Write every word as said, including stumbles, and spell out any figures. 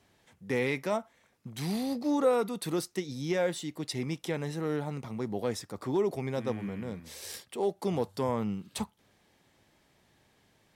내가 누구라도 들었을 때 이해할 수 있고 재밌게 하는 해설을 하는 방법이 뭐가 있을까? 그거를 고민하다 보면은 음. 조금 어떤 척